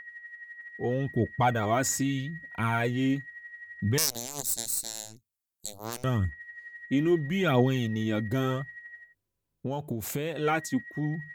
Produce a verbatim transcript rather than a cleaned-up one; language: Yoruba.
òun kò padà wá sí ayé, bẹ́ẹ̀ ni yóò ṣe ṣe ìwọ náà. Inú bí àwọn ènìyàn gan-an, wọn kò fẹ́ láti kú